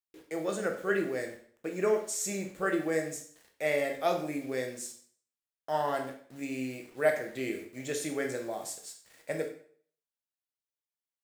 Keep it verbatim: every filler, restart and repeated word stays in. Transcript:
It wasn't a pretty win, but you don't see pretty wins and ugly wins on the record, do you? You just see wins and losses. And the